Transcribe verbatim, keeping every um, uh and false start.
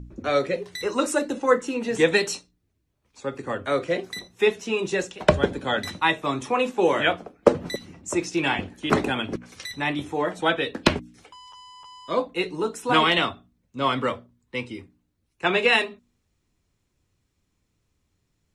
Okay. It looks like the fourteen just... Give it. Swipe the card. Okay. fifteen just... Swipe the card. iPhone twenty-four. Yep. sixty-nine. Keep it coming. ninety-four. Swipe it. Oh, it looks like... No, I know. No, I'm broke. Thank you. Come again.